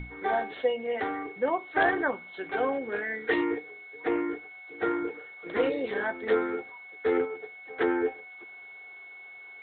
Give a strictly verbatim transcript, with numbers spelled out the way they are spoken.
Nothing is no final, so don't worry. Be happy.